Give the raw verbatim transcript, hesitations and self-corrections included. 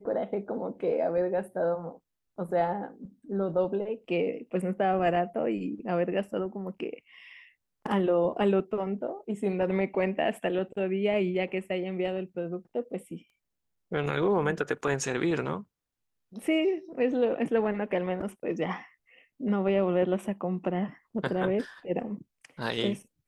coraje como que haber gastado, o sea, lo doble, que pues no estaba barato, y haber gastado como que a lo, a lo tonto y sin darme cuenta hasta el otro día, y ya que se haya enviado el producto, pues sí. Pero en algún momento te pueden servir, ¿no? Sí, es lo, es lo bueno que al menos pues ya no voy a volverlos a comprar otra vez, pero Ahí, pues